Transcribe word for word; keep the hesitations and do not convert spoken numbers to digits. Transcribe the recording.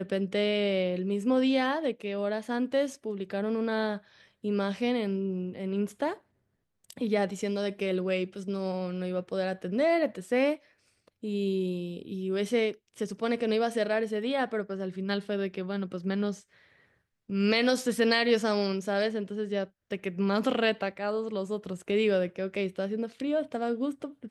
repente el mismo día de que horas antes publicaron una imagen en, en Insta y ya diciendo de que el güey pues no, no iba a poder atender, etcétera. Y, y ese se supone que no iba a cerrar ese día, pero pues al final fue de que, bueno, pues menos, menos escenarios aún, ¿sabes? Entonces ya de que más retacados los otros. ¿Qué digo? De que, ok, estaba haciendo frío, estaba a gusto,